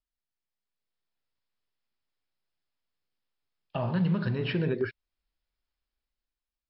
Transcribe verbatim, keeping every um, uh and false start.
哦，那你们肯定去那个就是